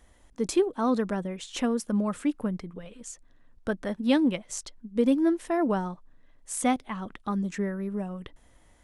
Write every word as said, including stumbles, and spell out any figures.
The two elder brothers chose the more frequented ways, but the youngest, bidding them farewell, set out on the dreary road.